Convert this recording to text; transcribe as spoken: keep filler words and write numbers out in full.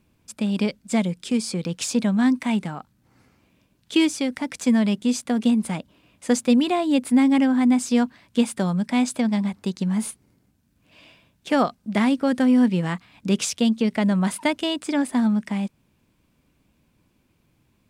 している ジャル 九州歴史ロマン街道。九州各地の歴史と現在、そして未来へつながるお話をゲストをお迎えして伺っていきます。今日だいご土曜日は歴史研究家の増田圭一郎さんを迎え、